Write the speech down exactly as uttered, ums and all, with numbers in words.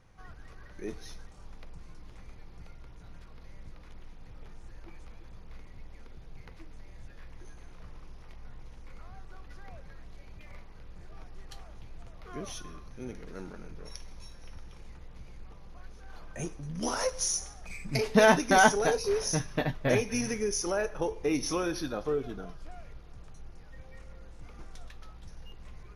Bitch. Good shit. That nigga rim running, bro. Ain't what? Ain't these niggas slashes? Ain't these niggas slash? Hey, slow this shit down. Slow this shit down.